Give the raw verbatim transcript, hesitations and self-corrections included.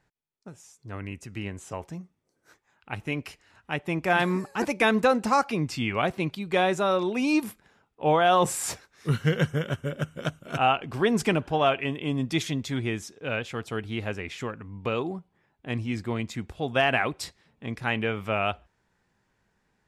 There's no need to be insulting. I think I think I'm I think I'm done talking to you. I think you guys ought to leave, or else. uh, Grin's going to pull out, in, in addition to his uh, short sword, he has a short bow, and he's going to pull that out and kind of uh,